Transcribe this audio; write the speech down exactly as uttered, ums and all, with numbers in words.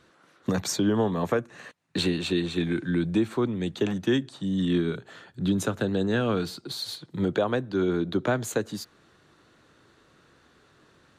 Absolument, mais en fait, j'ai, j'ai, j'ai le, le défaut de mes qualités qui, euh, d'une certaine manière, euh, s- s- me permettent de ne pas me satisfaire.